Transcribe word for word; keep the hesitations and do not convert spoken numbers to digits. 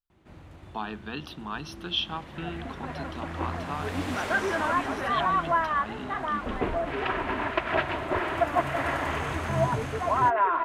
Bei Weltmeisterschaften konnte Tabata insgesamt sieben Medaillen gewinnen.